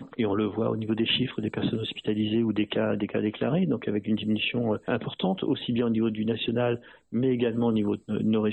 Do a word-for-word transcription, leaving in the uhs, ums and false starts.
Et on le voit au niveau des chiffres des personnes hospitalisées ou des cas, des cas déclarés, donc avec une diminution importante, aussi bien au niveau du national, mais également au niveau de nord